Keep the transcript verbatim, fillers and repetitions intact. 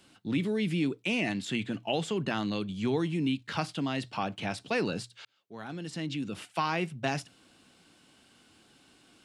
leave a review, and so you can also download your unique customized podcast playlist where I'm going to send you the five best